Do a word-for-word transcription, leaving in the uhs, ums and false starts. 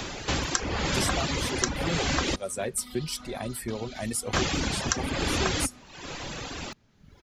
Die spanische Regierung ihrerseits wünscht die Einführung eines europäischen Haftbefehls.